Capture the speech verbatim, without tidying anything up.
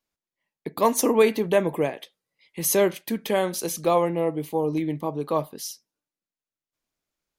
A conservative Democrat, he served two terms as governor before leaving public office.